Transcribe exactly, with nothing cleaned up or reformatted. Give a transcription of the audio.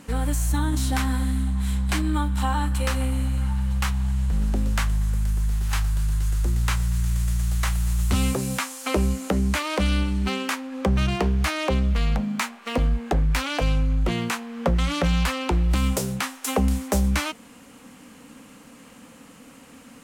You're the sunshine in my pocket.